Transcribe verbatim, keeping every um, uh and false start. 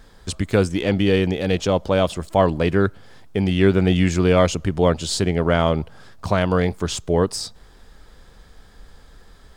just because the N B A and the N H L playoffs were far later in the year than they usually are, so people aren't just sitting around clamoring for sports.